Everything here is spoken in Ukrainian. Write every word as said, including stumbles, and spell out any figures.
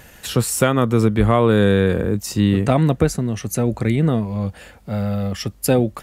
Що сцена, де забігали ці... Там написано, що це Україна, що це